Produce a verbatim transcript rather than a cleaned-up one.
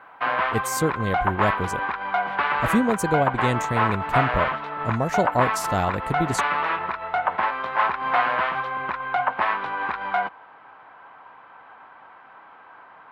It's certainly a prerequisite. A few months ago, I began training in Kempo, a martial arts style that could be described